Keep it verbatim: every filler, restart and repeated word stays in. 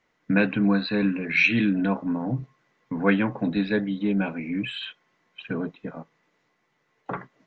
Mademoiselle Gillenormand, voyant qu'on déshabillait Marius, se retira.